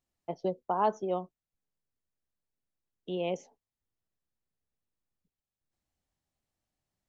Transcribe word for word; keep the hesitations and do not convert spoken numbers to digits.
a su espacio y eso.